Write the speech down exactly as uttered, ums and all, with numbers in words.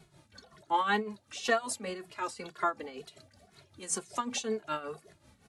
on shells made of calcium carbonate is a function of